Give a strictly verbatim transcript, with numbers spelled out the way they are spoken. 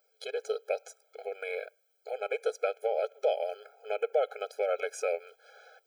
Det är typ att hon är hon hade inte ens behövt vara ett barn. Hon hade bara kunnat vara liksom